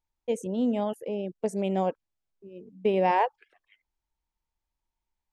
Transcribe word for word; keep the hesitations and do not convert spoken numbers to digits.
y niños, eh, pues menor, eh, de edad.